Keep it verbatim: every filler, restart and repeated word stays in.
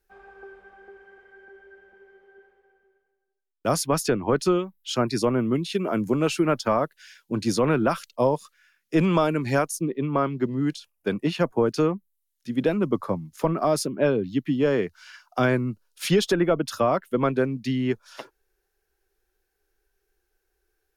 Ja, Sebastian, heute scheint die Sonne in München, ein wunderschöner Tag. Und die Sonne lacht auch in meinem Herzen, in meinem Gemüt. Denn ich habe heute Dividende bekommen von A S M L, yippie yay. Ein vierstelliger Betrag, wenn man denn die